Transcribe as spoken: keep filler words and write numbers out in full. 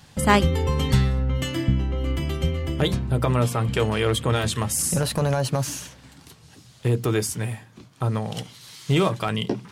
はい、中村さん今日もよろしくお願いします。よろしくお願いします。えーっとですねあのにわかに